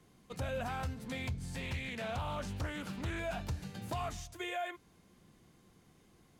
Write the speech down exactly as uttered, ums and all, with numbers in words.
haben mit seinen Ansprüchen Mühe, fast wie ein